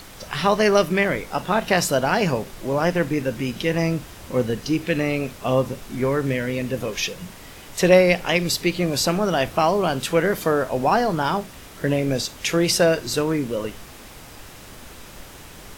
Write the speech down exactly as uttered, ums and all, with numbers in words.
How They Love Mary, a podcast that I hope will either be the beginning or the deepening of your Marian devotion. Today, I'm speaking with someone that I followed on Twitter for a while now. Her name is Teresa Zoe Willie.